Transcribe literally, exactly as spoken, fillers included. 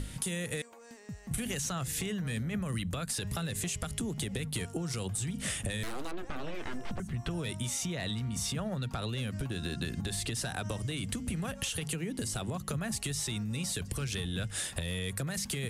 que... Euh, plus récent film, Memory Box, prend l'affiche partout au Québec aujourd'hui. Euh, on en a parlé un petit peu plus tôt euh, ici à l'émission. On a parlé un peu de, de, de, de ce que ça abordait et tout. Puis moi, je serais curieux de savoir comment est-ce que c'est né ce projet-là. Euh, comment est-ce que